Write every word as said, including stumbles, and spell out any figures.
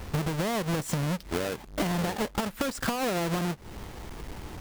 with the red listening. Right. And uh, our first caller, I want to